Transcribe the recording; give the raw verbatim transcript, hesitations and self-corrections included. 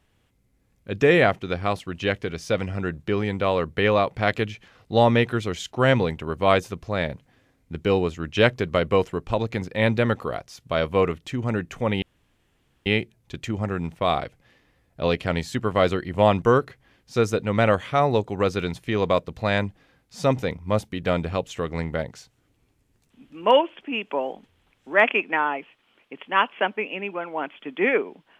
A day after the House rejected a seven hundred billion dollars bailout package, lawmakers are scrambling to revise the plan. The bill was rejected by both Republicans and Democrats by a vote of two hundred twenty-eight to two hundred five. L A County Supervisor Yvonne Burke says that no matter how local residents feel about the plan, something must be done to help struggling banks. Most people recognize it's not something anyone wants to do,